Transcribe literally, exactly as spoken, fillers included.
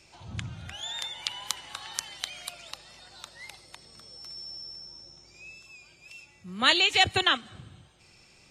మళ్ళీ చెప్తున్నాం,